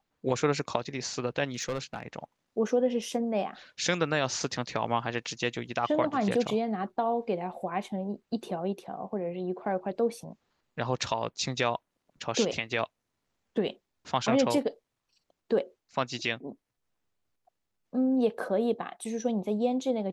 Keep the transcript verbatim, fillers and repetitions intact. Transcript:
我说的是烤鸡里撕的，但你说的是哪一种？我说的是生的呀。生的那要撕成条吗？还是直接就一大块生的话，你就直接拿刀给它划成一一条一条，或者是一块一块都行。然后炒青椒，炒甜椒。对。放生抽。而且这个，对。放鸡精。嗯，也可以吧。就是说你在腌制那个